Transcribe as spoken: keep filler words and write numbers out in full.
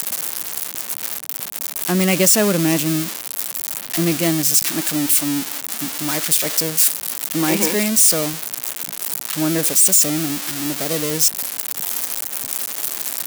I mean, I guess I would imagine, and again, this is kind of coming from my perspective, my mm-hmm. experience, so I wonder if it's the same, and, and I bet it is.